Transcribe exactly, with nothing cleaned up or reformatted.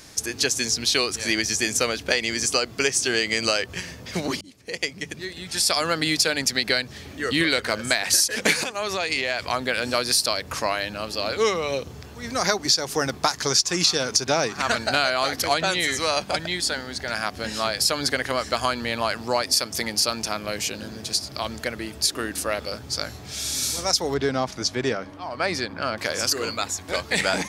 Just in some shorts because yeah. he was just in so much pain. He was just like blistering and like weeping. You, you just, I remember you turning to me going, "You look a mess," and I was like, "Yeah, I'm gonna." And I just started crying. I was like, "Oh." Well, you've not helped yourself wearing a backless T-shirt today. I haven't. No, I, I knew. Well. I knew something was going to happen. Like someone's going to come up behind me and like write something in suntan lotion, and just I'm going to be screwed forever. So. Well, that's what we're doing after this video. Oh, amazing. Oh, okay, that's cool. A massive cock in the back.